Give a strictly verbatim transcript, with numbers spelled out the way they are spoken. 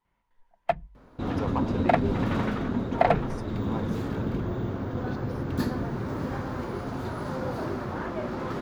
Dieser Mathe-Label.